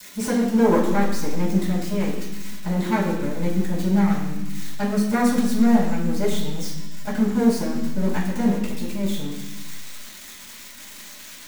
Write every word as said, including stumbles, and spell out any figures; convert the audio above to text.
He studied law at Leipzig in eighteen twenty-eight and in Heidelberg in eighteen twenty-nine, and was thus what is rare among musicians, a composer with an academic education.